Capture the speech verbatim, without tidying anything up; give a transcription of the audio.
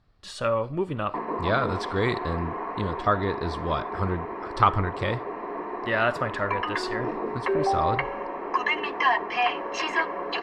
So moving up. Yeah, that's great. And, you know, target is what? one hundred, top one hundred K? Yeah, that's my target this year. That's pretty solid.